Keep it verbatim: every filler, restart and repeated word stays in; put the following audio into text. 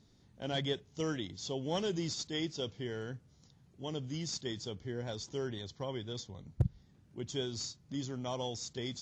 and I get thirty. So one of these states up here, one of these states up here has thirty. It's probably this one, which is, these are not all states.